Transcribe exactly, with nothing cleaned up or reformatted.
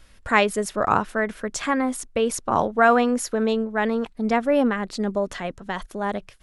Prizes were offered for tennis, baseball, rowing, swimming, running, and every imaginable type of athletic